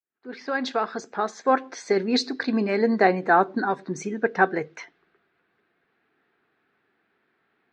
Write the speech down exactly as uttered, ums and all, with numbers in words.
Durch so ein schwaches Passwort servierst du Kriminellen deine Daten auf dem Silbertablett.